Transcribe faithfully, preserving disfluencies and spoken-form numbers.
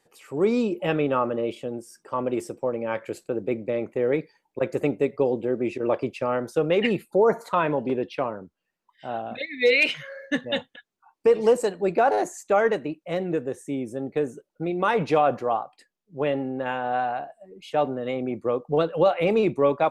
three Emmy nominations, Comedy Supporting Actress for The Big Bang Theory. I'd like to think that Gold Derby's your lucky charm. So maybe fourth time will be the charm. Uh, maybe. Yeah. But listen, we got to start at the end of the season because, I mean, my jaw dropped when uh, Sheldon and Amy broke. Well, well, Amy broke up